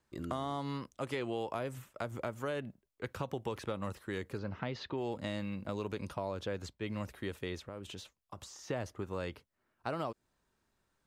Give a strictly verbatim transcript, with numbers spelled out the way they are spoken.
In um. Okay. Well, I've I've I've read a couple books about North Korea because in high school and a little bit in college, I had this big North Korea phase where I was just obsessed with like I don't know.